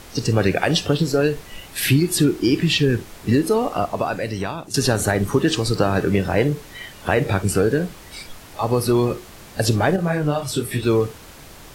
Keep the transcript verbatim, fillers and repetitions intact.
zur Thematik ansprechen soll. Viel zu epische Bilder, aber am Ende ja, ist es ja sein Footage, was er da halt irgendwie rein reinpacken sollte. Aber so, also meiner Meinung nach, so für so